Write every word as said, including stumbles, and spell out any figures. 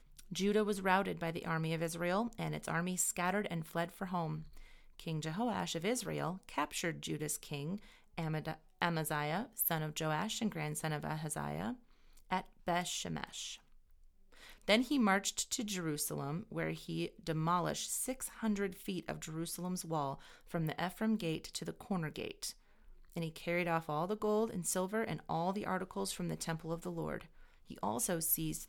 Judah was routed by the army of Israel, and its army scattered and fled for home. King Jehoash of Israel captured Judah's king, Amaziah, son of Joash and grandson of Ahaziah, at Beth-Shemesh. Then he marched to Jerusalem, where he demolished six hundred feet of Jerusalem's wall from the Ephraim gate to the corner gate. And he carried off all the gold and silver and all the articles from the temple of the Lord. He also seized